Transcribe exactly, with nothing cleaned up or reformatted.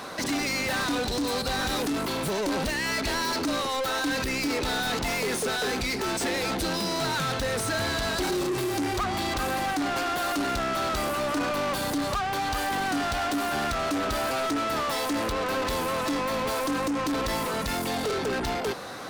De algodão, vou regar com lágrimas de sangue sem tua atenção.